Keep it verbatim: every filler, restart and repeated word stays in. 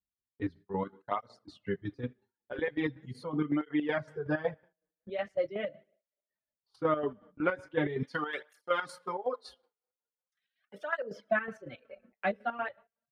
is broadcast, distributed. Olivia, you saw the movie yesterday? Yes, I did. So let's get into it. First thoughts? I thought it was fascinating. I thought